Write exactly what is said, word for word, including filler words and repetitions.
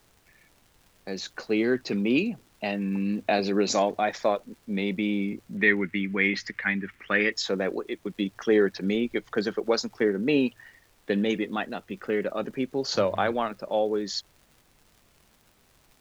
as clear to me. And as a result, I thought maybe there would be ways to kind of play it so that it would be clearer to me, because if it wasn't clear to me, then maybe it might not be clear to other people. So I wanted to always